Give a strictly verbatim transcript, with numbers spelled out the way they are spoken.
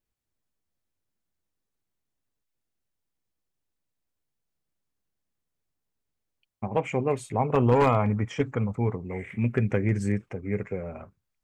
ما اعرفش والله، بس العمرة اللي هو يعني بيتشك الموتور، لو ممكن تغيير زيت، تغيير